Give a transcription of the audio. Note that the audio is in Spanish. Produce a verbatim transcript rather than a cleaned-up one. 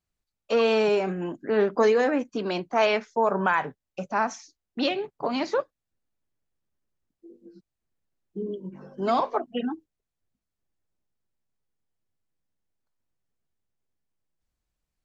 Eh, el código de vestimenta es formal. ¿Estás bien con eso? No, ¿por qué no?